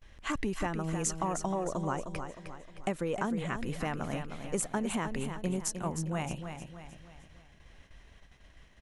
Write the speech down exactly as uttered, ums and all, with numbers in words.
Happy families are all alike. Every unhappy family is unhappy in its own way.